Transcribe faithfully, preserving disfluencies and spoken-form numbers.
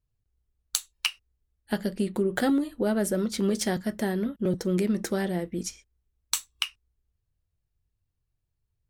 Akakiikuru kamwe waabazamu kimwe kya kataano nootunga emitwaro abiri.